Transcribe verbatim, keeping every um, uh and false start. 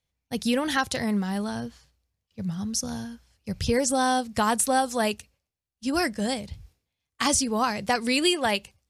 Like, you don't have to earn my love, your mom's love, your peers' love, God's love. Like, you are good as you are. That really, like,